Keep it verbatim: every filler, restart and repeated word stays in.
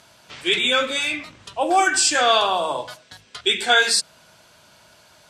Video Game Award Show! Because